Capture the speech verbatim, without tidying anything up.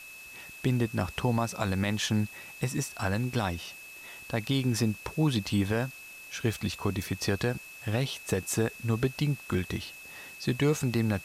bindet nach Thomas alle Menschen, es ist allen gleich. Dagegen sind positive, schriftlich kodifizierte, Rechtssätze nur bedingt gültig. Sie dürfen dem